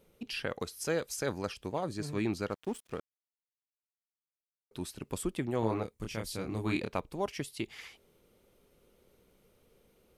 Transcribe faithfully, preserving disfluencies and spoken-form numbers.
Ніцше ось це все влаштував зі своїм Заратустрою. По суті, в нього почався новий етап творчості.